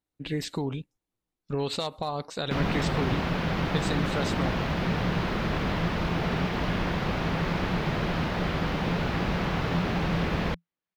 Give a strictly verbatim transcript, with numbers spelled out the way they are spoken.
Elementary School, Rosa Parks Elementary School, is in Fresno.